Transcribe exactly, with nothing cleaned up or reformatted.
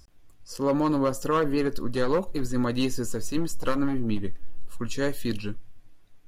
Соломоновы Острова верят в диалог и взаимодействие со всеми странами в мире, включая Фиджи.